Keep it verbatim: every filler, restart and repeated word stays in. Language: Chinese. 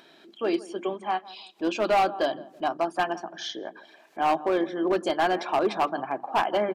做一次中餐有的时候都要等两到三个小时，然后或者是如果简单的炒一炒可能还快，但是